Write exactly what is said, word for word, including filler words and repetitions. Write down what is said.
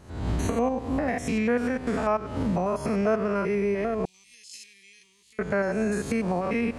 तो एक्सीटर बहुत सुंदर बनाई हुई है, बहुत ही